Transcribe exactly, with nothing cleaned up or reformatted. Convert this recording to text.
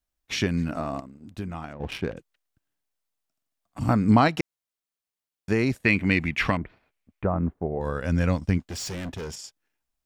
action um, denial shit. Um, my guess, they think maybe Trump's done for, and they don't think DeSantis